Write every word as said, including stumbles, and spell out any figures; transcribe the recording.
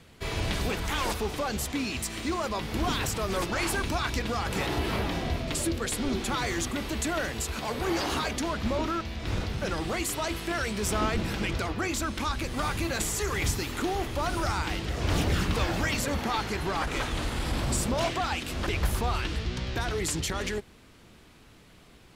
With powerful fun speeds, you'll have a blast on the Razor Pocket Rocket. Super smooth tires grip the turns, a real high-torque motor, and a race-like fairing design make the Razor Pocket Rocket a seriously cool, fun ride. The Razor Pocket Rocket. Small bike, big fun. Batteries and charger